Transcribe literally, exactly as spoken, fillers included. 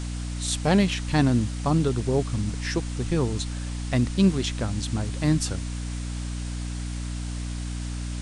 Spanish cannon thundered welcome that shook the hills, and English guns made answer.